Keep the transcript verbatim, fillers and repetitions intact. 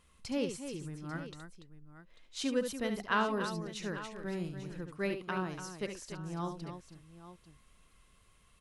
Taste, he remarked. She would spend hours in the church praying with her great eyes fixed on the altar.